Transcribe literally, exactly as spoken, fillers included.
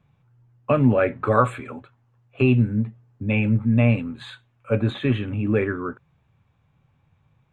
Unlike Garfield, Hayden named names, a decision he later regretted.